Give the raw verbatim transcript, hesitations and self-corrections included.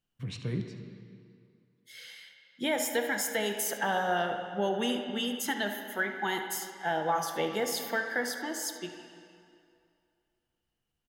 Different states? Yes, different states. Uh, well, we we tend to frequent uh, Las Vegas for Christmas. Be-